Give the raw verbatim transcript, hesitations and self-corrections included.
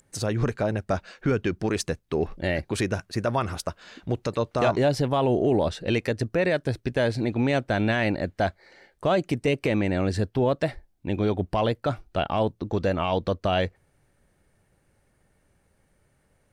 saa juurikaan enempää hyötyä puristettua Ei. kuin siitä, siitä vanhasta. Mutta tota... ja, ja se valuu ulos. Eli se periaatteessa pitäisi niin kuin mieltää näin, että kaikki tekeminen oli se tuote, niin kuin joku palikka, tai auto, kuten auto tai